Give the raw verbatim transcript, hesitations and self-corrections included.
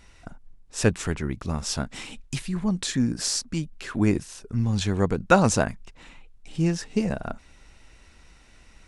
said Frederic Larsan. "If you want to speak with Monsieur Robert Darzac, he is here."